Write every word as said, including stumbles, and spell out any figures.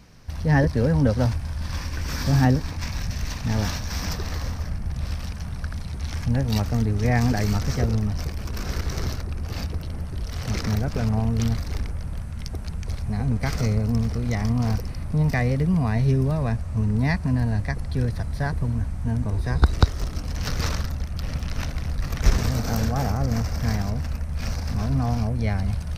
chứ hai lít rưỡi không được đâu, có hai lít nè bà. Nói mà con điều gan đầy mặt hết trơn luôn nè, mực này rất là ngon luôn nha. Nãy mình cắt thì tôi dạng là những cây đứng ngoài hiu quá bạn, mình nhát nên là cắt chưa sạch sáp luôn nè, nên còn sáp. Quá đã luôn, hai ổ, ổ non ổ dài.